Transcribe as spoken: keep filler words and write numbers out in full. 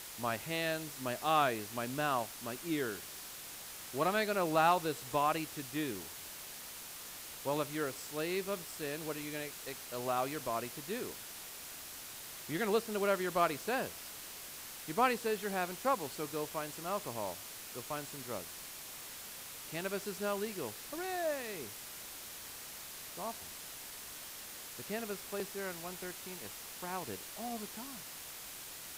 my hands, my eyes, my mouth, my ears. What am I going to allow this body to do? Well, if you're a slave of sin, what are you going to allow your body to do? You're going to listen to whatever your body says. Your body says you're having trouble, so go find some alcohol. Go find some drugs. Cannabis is now legal. Hooray! It's awful. The cannabis place there on one thirteen is crowded all the time.